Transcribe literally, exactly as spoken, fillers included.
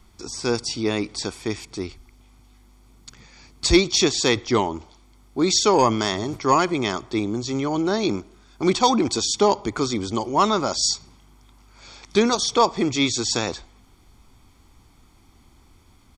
thirty-eight to fifty. "Teacher," said John, "we saw a man driving out demons in your name, and we told him to stop because he was not one of us." "Do not stop him," Jesus said.